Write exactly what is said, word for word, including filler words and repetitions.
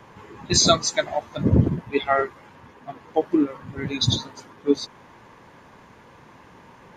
His songs can often be heard on popular radio stations like Cruise.